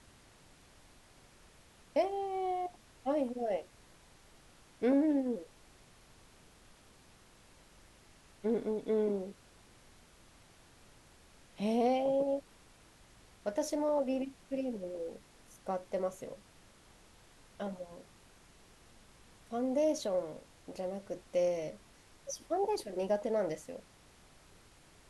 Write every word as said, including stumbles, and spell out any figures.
ええ、はいはい。うん。うんうんうん。へえ。私も ビービー クリーム使ってますよ。あの、ファンデーションじゃなくて、私ファンデーション苦手なんですよ。